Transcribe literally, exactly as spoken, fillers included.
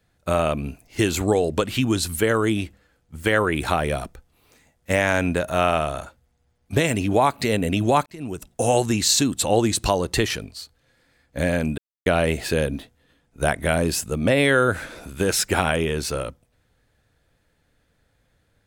um, his role, but he was very, very high up. And, uh, man, he walked in, and he walked in with all these suits, all these politicians. And the guy said, that guy's the mayor. This guy is a